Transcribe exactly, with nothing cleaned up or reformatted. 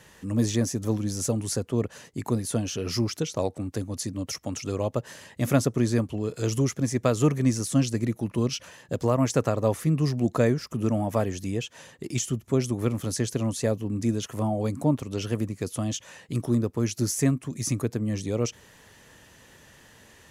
numa exigência de valorização do setor e condições justas, tal como tem acontecido noutros pontos da Europa. Em França, por exemplo, as duas principais organizações de agricultores apelaram esta tarde ao fim dos bloqueios, que duram há vários dias, isto depois do governo francês ter anunciado medidas que vão ao encontro das reivindicações, incluindo apoios de cento e cinquenta milhões de euros.